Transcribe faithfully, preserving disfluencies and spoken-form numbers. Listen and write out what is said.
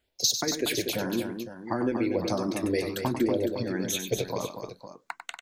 Despite this return, Hardaway went on to make twenty-one appearances for the club.